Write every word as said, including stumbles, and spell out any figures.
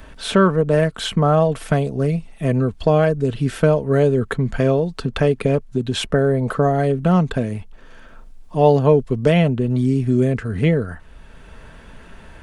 Servadac smiled faintly and replied that he felt rather compelled to take up the despairing cry of Dante, "All hope abandon, ye who enter here."